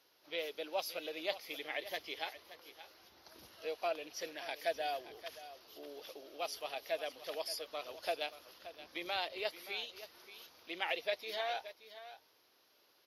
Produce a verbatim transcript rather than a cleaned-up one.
بالوصف الذي يكفي لمعرفتها، يقال إن سنها كذا ووصفها كذا متوسطة أو كذا، بما يكفي لمعرفتها